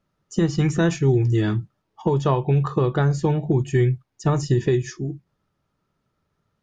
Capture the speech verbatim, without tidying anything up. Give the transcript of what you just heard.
建兴三十五年，后赵攻克甘松护军，将其废除。